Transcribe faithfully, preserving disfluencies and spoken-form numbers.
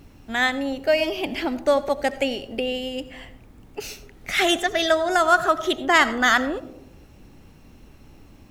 นานี่ก็ยังเห็นทำตัวปกติดีใครจะไปรู้ล่ะว่าเขาคิดแบบนั้น